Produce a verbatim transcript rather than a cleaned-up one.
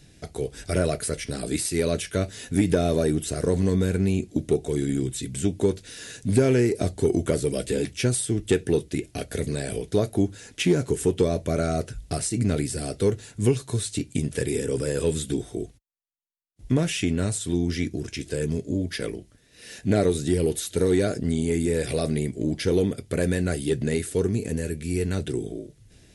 ako relaxačná vysielačka, vydávajúca rovnomerný, upokojujúci bzukot, ďalej ako ukazovateľ času, teploty a krvného tlaku, či ako fotoaparát a signalizátor vlhkosti interiérového vzduchu. Mašina slúži určitému účelu. Na rozdiel od stroja nie je hlavným účelom premena jednej formy energie na druhú.